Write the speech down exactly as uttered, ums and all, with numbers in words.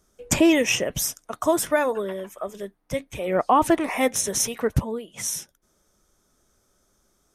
Dictatorships: A close relative of the dictator often heads the secret police.